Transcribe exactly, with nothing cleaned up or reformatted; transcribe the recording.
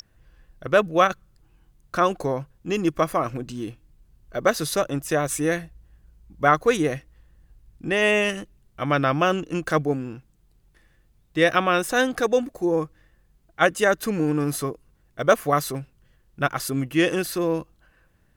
ɛbɛboa kankɔ ne nipa fa ahodie, ɛbɛsosɔ nteaseɛ. Baako yɛ ne amanaman nkabom. Deɛ amansan nkabom kuo agye ato mu no nso ɛbɛfoa so, na asomdwie nso